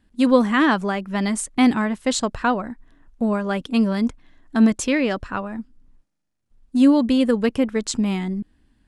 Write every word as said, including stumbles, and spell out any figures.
You will have, like Venice, an artificial power, or, like England, a material power. You will be the wicked rich man.